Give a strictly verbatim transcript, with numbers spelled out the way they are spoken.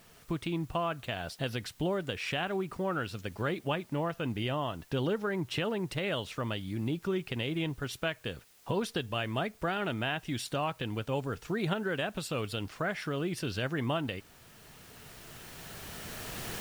Poutine podcast has explored the shadowy corners of the Great White North and beyond, delivering chilling tales from a uniquely Canadian perspective. Hosted by Mike Brown and Matthew Stockton with over three hundred episodes and fresh releases every Monday.